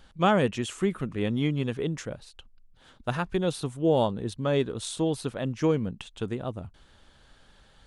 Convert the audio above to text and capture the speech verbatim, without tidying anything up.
Marriage is frequently an union of interest. The happiness of one is made a source of enjoyment to the other.